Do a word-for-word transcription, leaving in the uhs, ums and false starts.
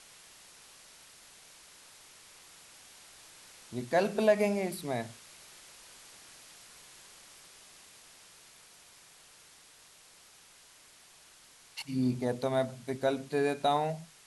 विकल्प लगेंगे इसमें? ठीक है, तो मैं विकल्प दे देता हूँ।